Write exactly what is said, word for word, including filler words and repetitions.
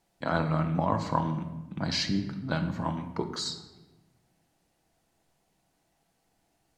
I learn more from my sheep than from books.